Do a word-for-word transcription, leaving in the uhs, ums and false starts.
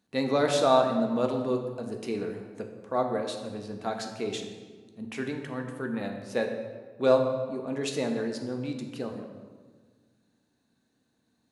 Danglars saw in the muddled look of the tailor the progress of his intoxication, and turning toward Ferdinand, said, "Well, you understand there is no need to kill him."